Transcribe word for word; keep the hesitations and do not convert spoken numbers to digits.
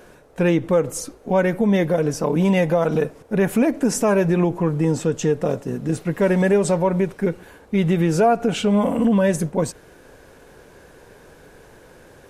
trei părți oarecum egale sau inegale, reflectă starea de lucruri din societate, despre care mereu s-a vorbit că e divizată și nu mai este posibil.